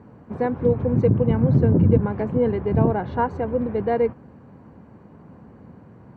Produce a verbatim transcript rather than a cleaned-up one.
De exemplu, cum se pune amus să închidem magazinele de la ora șase, având în vedere